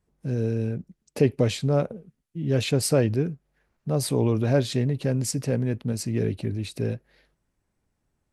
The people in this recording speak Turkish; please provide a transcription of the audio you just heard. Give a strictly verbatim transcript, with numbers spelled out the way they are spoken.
e, tek başına yaşasaydı nasıl olurdu? Her şeyini kendisi temin etmesi gerekirdi. İşte